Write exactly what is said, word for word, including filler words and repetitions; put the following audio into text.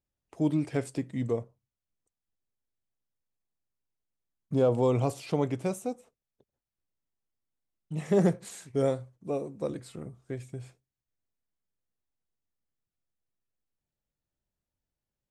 Sprudelt heftig über. Jawohl, hast du schon mal getestet? Ja, da, da liegst du richtig.